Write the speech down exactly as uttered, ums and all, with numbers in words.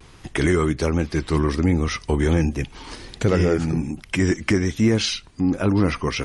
que leo habitualmente todos los domingos, obviamente, eh, que, que decías algunas cosas.